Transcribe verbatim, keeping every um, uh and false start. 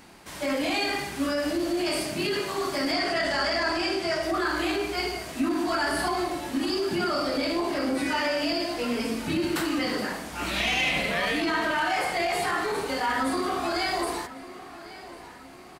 Tener un espíritu, tener verdaderamente una mente y un corazón limpio, lo tenemos que buscar en Él, en el espíritu y verdad. Amén. Y a través de esa búsqueda nosotros